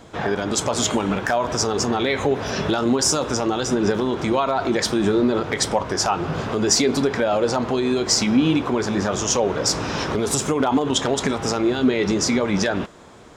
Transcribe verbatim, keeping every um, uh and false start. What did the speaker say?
generando espacios como el Mercado Artesanal San Alejo, las muestras artesanales en el Cerro Notivara y la exposición en el Exportesano, donde cientos de creadores han podido exhibir y comercializar sus obras. Con estos programas buscamos que la artesanía de Medellín siga brillando.